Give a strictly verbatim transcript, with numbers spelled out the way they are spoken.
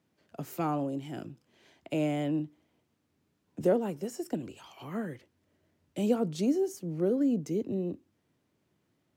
of following him. And they're like, this is going to be hard. And y'all, Jesus really didn't